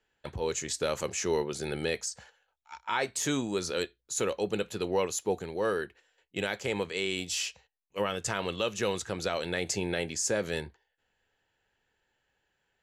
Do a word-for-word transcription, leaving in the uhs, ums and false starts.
and poetry stuff, I'm sure, was in the mix. I, too, was a, sort of opened up to the world of spoken word. You know, I came of age around the time when Love Jones comes out in nineteen ninety-seven.